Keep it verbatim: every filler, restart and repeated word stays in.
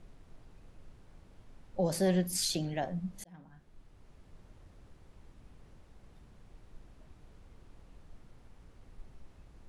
我是新人，这样吗？